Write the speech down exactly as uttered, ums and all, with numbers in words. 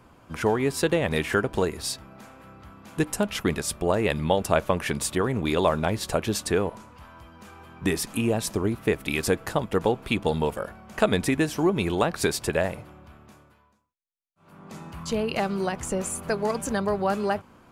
luxurious sedan is sure to please. The touchscreen display and multi-function steering wheel are nice touches too. This E S three fifty is a comfortable people mover. Come and see this roomy Lexus today. J M Lexus, the world's number one Lexus.